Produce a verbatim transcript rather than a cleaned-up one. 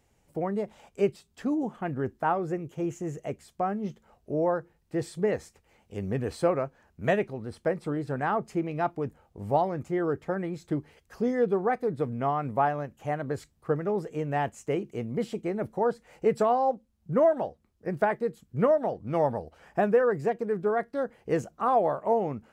California, it's two hundred thousand cases expunged or dismissed. In Minnesota, medical dispensaries are now teaming up with volunteer attorneys to clear the records of nonviolent cannabis criminals in that state. In Michigan, of course, it's all normal. In fact, it's normal, normal. And their executive director is our own